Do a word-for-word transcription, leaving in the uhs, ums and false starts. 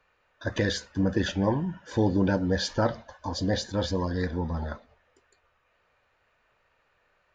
Aquest mateix nom fou donat més tard als mestres de la llei romana.